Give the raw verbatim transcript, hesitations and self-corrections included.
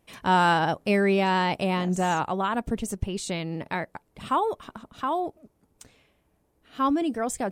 uh, area and yes. uh, a lot of participation. Are, how how how many Girl Scouts